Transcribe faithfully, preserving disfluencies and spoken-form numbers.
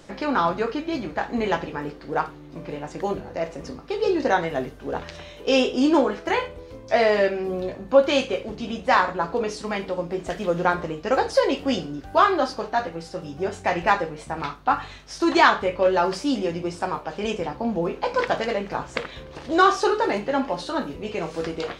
Anche un audio che vi aiuta nella prima lettura, anche nella seconda, nella terza, insomma, che vi aiuterà nella lettura. E inoltre ehm, potete utilizzarla come strumento compensativo durante le interrogazioni, quindi quando ascoltate questo video scaricate questa mappa, studiate con l'ausilio di questa mappa, tenetela con voi e portatevela in classe. No, assolutamente non possono dirvi che non potete